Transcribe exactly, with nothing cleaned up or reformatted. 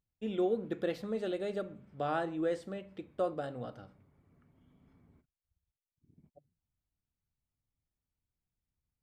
कि लोग डिप्रेशन में चले गए जब बाहर यूएस में टिकटॉक बैन हुआ था।